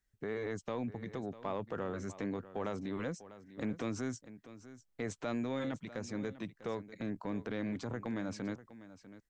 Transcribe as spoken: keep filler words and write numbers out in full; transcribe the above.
He estado un poquito ocupado, pero a veces tengo horas libres. Entonces, estando en la aplicación de TikTok, encontré muchas recomendaciones